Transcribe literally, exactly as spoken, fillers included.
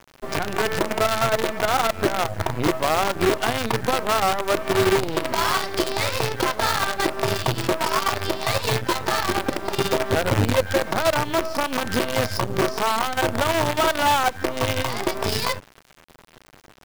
झंग झुंगारींदा पिया ही बाग़ ऐं बग़ावती धरतीअ खे धर्म समझी सिंध साण गऊं वलाती